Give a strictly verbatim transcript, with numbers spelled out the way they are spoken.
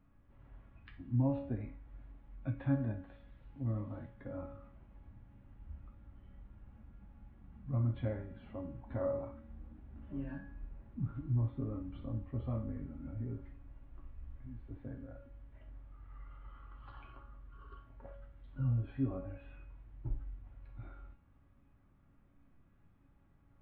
most of the attendants were like uh, brahmacharis from Kerala. Yeah. Most of them, some for some reason, he was he used to say that. Oh, there's a few others.